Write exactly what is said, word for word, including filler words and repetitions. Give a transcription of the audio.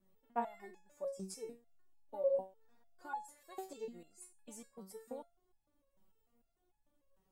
by one hundred forty-two, or cos fifty degrees is equal to four